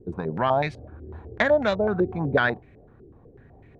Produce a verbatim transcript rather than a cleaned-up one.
as they rise, and another that can guide